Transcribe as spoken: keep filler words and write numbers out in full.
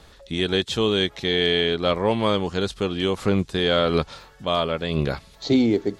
y el hecho de que la Roma de mujeres perdió frente al Vålerenga. Sí, efectivamente.